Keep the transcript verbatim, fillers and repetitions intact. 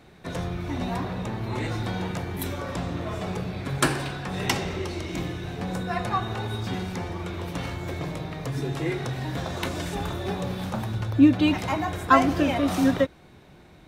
You take. I will take. You take.